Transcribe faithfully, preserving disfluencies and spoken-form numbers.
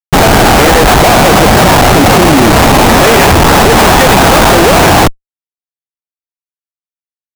And as long as the path continues, man, this is getting tougher. What?